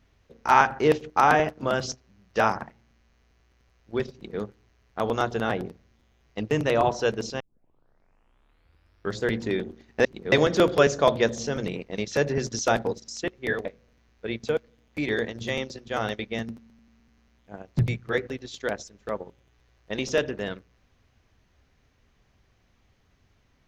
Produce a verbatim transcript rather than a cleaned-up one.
I, if I must die with you, I will not deny you. And then they all said the same. Verse thirty-two. And they went to a place called Gethsemane, and he said to his disciples, sit here, wait. But he took Peter and James and John and began uh, to be greatly distressed and troubled. And he said to them,